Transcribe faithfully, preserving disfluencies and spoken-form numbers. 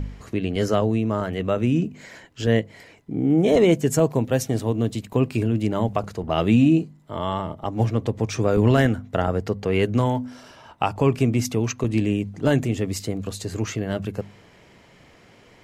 chvíli nezaujíma a nebaví, že neviete celkom presne zhodnotiť, koľkých ľudí naopak to baví a, a možno to počúvajú len práve toto jedno a koľkým by ste uškodili len tým, že by ste im proste zrušili napríklad